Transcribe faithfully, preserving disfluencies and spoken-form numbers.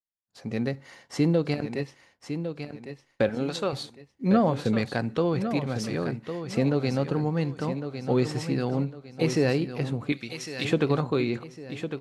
¿Se entiende? Siendo que antes, siendo que antes, pero no lo sos. No, se me cantó vestirme así hoy, siendo que en otro momento hubiese sido un, ese de ahí es un hippie. Y yo te conozco y, y yo te